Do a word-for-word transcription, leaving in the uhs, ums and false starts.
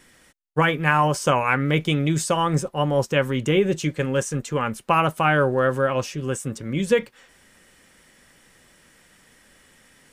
right now. So I'm making new songs almost every day that you can listen to on Spotify or wherever else you listen to music.